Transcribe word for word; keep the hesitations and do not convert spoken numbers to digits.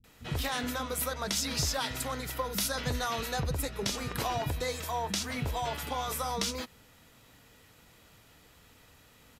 Counting numbers like my G-Shock, twenty-four seven, I don't never take a week off, day off, breathe off, pause on me.